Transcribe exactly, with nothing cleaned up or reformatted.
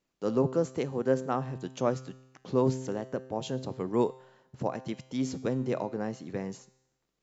The local stakeholders now have the choice to close selected portions of a road for activities when they organise events.